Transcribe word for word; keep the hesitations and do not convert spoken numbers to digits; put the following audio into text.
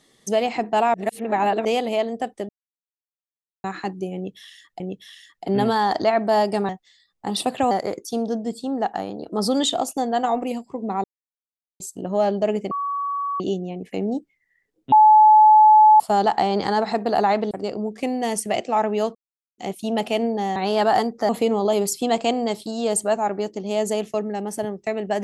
بالنسبه لي احب العب جرافيك على الالعاب اللي هي اللي انت بتبقى مع حد يعني يعني امم. انما لعبه جماعيه، انا مش فاكره هو تيم ضد تيم، لا يعني ما اظنش اصلا ان انا عمري هخرج مع الناس اللي هو لدرجه ان يعني فاهمني. فلا يعني انا بحب الالعاب اللي ممكن سباقات العربيات. في مكان معايا بقى انت فين والله، بس في مكان فيه سباقات عربيات اللي هي زي الفورمولا مثلا، وبتعمل بقى